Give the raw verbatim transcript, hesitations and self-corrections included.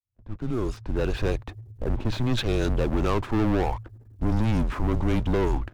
took an oath to that effect, and kissing his hand I went out for a walk, relieved from a great load.